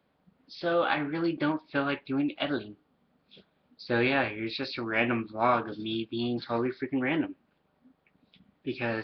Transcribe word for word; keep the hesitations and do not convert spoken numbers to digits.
So I really don't feel like doing editing. So yeah, here's just a random vlog of me being totally freaking random. Because